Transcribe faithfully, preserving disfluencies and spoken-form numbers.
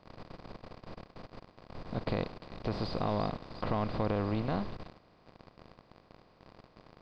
Okay, this is our ground for the arena.